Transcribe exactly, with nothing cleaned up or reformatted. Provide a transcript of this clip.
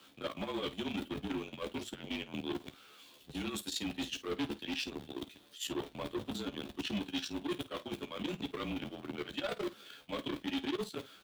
Да, малообъемный турбированный мотор с алюминиевым блоком. девяносто семь тысяч пробега, трещина в блоке. Все, мотор под замену. Почему трещина в блоке? В какой-то момент не промыли вовремя радиатор, мотор перегрелся,